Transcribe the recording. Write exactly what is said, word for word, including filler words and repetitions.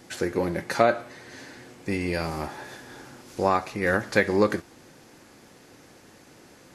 Actually going to cut the uh, block here. Take a look at